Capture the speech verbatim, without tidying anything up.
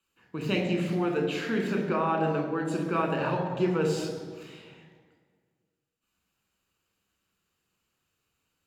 We thank you for the truth of God and the words of God that help give us